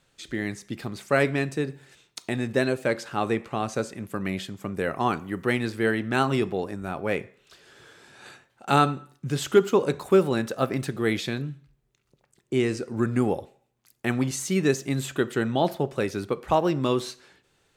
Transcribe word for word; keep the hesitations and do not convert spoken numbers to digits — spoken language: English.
experience becomes fragmented, and it then affects how they process information from there on. Your brain is very malleable in that way. Um, the scriptural equivalent of integration is renewal. And we see this in Scripture in multiple places, but probably most